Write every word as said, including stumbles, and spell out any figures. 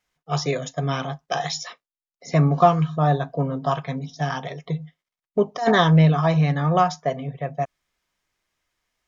asioista määrättäessä, sen mukaan lailla kun on tarkemmin säädelty. Mutta tänään meillä aiheena on lasten yhdenvertaisuus.